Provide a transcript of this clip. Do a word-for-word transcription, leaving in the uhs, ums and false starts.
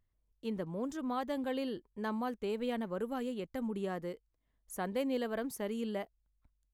இந்த மூன்று மாதங்களில் நம்மால் தேவையான வருவாயை எட்ட முடியாது. சந்தை நிலவரம் சரியில்ல.